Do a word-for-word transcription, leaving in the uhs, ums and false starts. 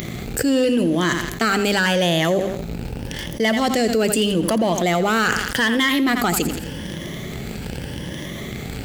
คือหนูอะตามในไลน์แล้วแล้วพอเจอตัวจริงหนูก็บอกแล้วว่าครั้งหน้าให้มาก่อนสิ